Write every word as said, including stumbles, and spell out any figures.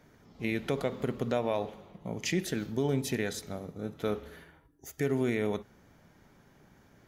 И то, как преподавал учитель, было интересно. Это впервые вот